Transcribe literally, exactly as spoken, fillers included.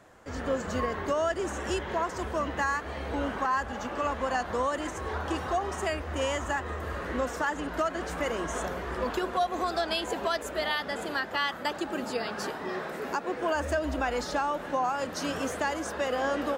Dos diretores e posso contar com um quadro de colaboradores que com certeza nos fazem toda a diferença. O que o povo rondonense pode esperar da Simacar daqui por diante? A população de Marechal pode estar esperando